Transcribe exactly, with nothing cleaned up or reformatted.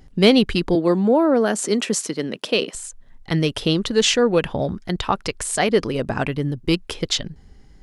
Many people were more or less interested in the case, and they came to the Sherwood home and talked excitedly about it in the big kitchen.